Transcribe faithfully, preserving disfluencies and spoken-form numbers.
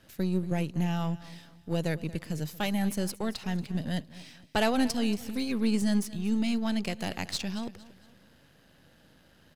for you right now, whether it be because of finances or time commitment. But I want to tell you three reasons you may want to get that extra help.